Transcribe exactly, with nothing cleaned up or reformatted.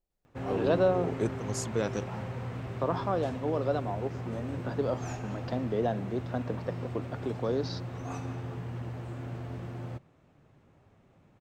الغدا ايه التفاصيل بتاعت الغدا؟ صراحة يعني هو الغدا معروف، بما ان انت هتبقى في مكان بعيد عن البيت فانت محتاج تاكل اكل كويس.